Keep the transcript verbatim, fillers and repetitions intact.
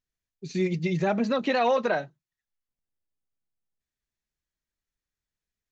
Sí, y estaba pensando que era otra.